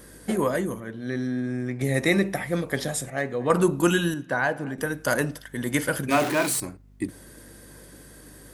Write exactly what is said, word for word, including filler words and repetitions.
ايوه ايوه، الجهتين التحكيم ما كانش احسن حاجه، وبرده الجول التعادل اللي تالت بتاع انتر اللي جه في اخر لا دقيقه. كارثه.